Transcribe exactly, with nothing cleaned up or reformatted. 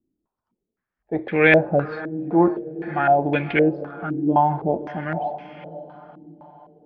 Victoria has short, mild winters and long hot summers.